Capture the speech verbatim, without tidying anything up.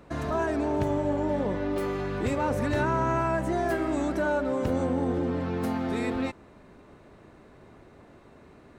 Пойму и во взгляде утону.